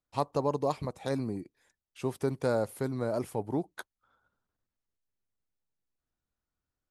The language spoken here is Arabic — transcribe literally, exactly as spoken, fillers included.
حتى برضو احمد حلمي. شفت انت فيلم الف مبروك؟